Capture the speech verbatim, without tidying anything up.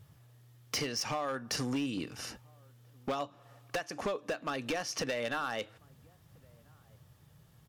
'Tis hard to leave. Well, that's a quote that my guest today and I